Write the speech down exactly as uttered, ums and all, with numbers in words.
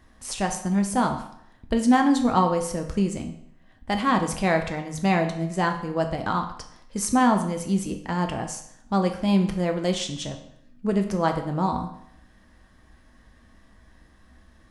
stressed than herself, but his manners were always so pleasing. That had his character and his marriage been exactly what they ought, his smiles and his easy address, while they claimed their relationship, would have delighted them all.